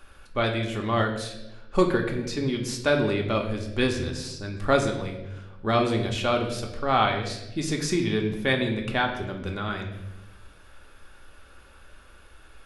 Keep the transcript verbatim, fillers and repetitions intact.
By these remarks, Hooker continued steadily about his business, and presently, rousing a shout of surprise, he succeeded in fanning the captain of the nine.